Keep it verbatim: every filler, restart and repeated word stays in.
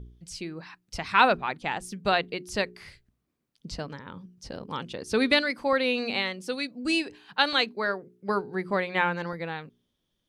to to have a podcast, but it took until now to launch it. So we've been recording, and so we we unlike where we're recording now and then we're gonna